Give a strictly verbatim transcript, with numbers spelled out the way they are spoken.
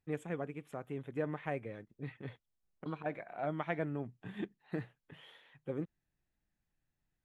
يا صاحبي بعد كده بساعتين، فدي اهم حاجه يعني. اهم حاجه اهم حاجه النوم. طب انت.